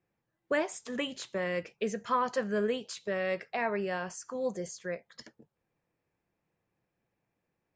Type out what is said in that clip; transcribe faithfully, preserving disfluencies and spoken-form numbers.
West Leechburg is a part of the Leechburg Area School District.